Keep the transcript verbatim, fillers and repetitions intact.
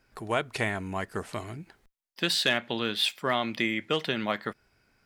webcam microphone. This sample is from the built-in microphone.